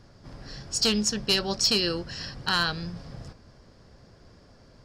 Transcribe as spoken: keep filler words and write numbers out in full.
students would be able to um,